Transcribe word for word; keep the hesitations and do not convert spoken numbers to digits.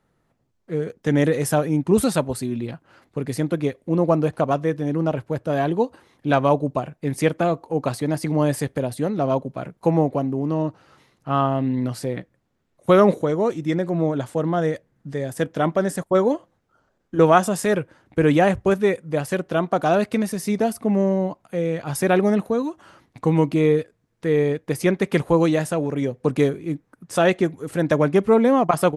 eh, tener esa, incluso esa posibilidad, porque siento que uno cuando es capaz de tener una respuesta de algo, la va a ocupar. En cierta ocasión, así como de desesperación, la va a ocupar. Como cuando uno, am, no sé, juega un juego y tiene como la forma de, de hacer trampa en ese juego, lo vas a hacer, pero ya después de, de hacer trampa, cada vez que necesitas como eh, hacer algo en el juego, como que te, te sientes que el juego ya es aburrido, porque eh, sabes que frente a cualquier problema vas a,